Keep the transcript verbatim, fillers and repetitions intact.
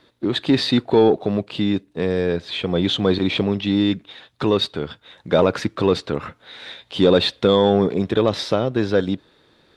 Eu esqueci qual- como que é, se chama isso, mas eles chamam de cluster, Galaxy Cluster, que elas estão entrelaçadas ali